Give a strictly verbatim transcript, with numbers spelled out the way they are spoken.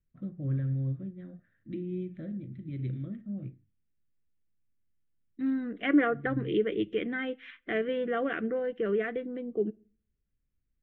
cơ hội là ngồi với nhau đi tới những cái địa điểm mới thôi. Ừ, em là Ừ. đồng ý với ý kiến này, tại vì lâu lắm rồi kiểu gia đình mình cũng